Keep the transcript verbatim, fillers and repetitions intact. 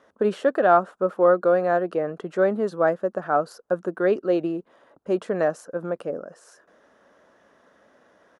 But he shook it off before going out again to join his wife at the house of the great lady patroness of Michaelis.